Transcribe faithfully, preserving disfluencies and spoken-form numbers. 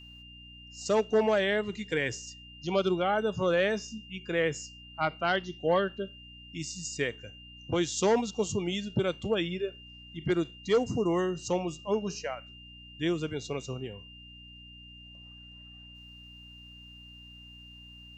São como a erva que cresce. De madrugada floresce e cresce, à tarde corta e se seca. Pois somos consumidos pela tua ira e pelo teu furor somos angustiados. Deus abençoe nossa reunião.